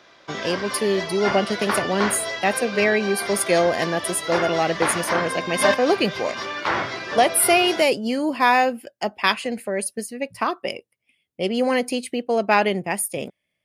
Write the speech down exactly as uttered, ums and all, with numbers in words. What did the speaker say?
able to do a bunch of things at once, that's a very useful skill, and that's a skill that a lot of business owners like myself are looking for. Let's say that you have a passion for a specific topic. Maybe you want to teach people about investing.